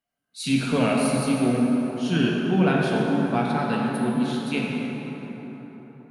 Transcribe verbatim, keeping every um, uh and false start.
西科尔斯基宫是波兰首都华沙的一座历史建筑。